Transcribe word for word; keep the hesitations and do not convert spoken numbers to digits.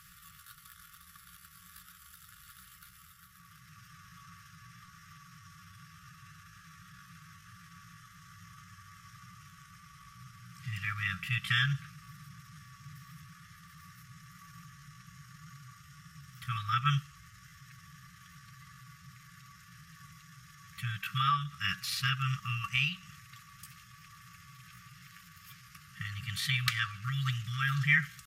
Okay, there we have two ten. two eleven. two twelve at seven oh eight. And you can see we have a rolling boil here.